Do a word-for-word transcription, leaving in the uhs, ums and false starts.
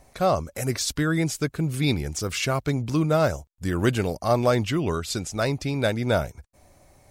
Come and experience the convenience of shopping Blue Nile, the original online jeweler since nineteen ninety-nine.